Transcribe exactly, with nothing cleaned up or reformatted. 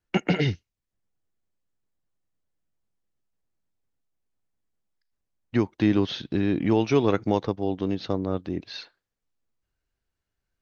Yok değil o. E, yolcu olarak muhatap olduğun insanlar değiliz.